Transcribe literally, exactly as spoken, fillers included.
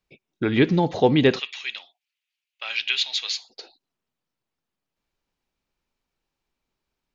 Le lieutenant promit d'être prudent. Page deux cent soixante.